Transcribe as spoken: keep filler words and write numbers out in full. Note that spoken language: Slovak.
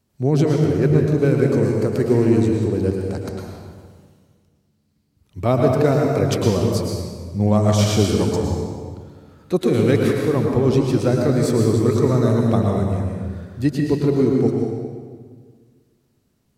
Môžeme pre jednotlivé vekové kategórie zodpovedať takto. Bábätká a predškoláci nula až šesť rokov. Toto je vek, v ktorom položíte základy svojho zvrchovaného panovania. Deti potrebujú po...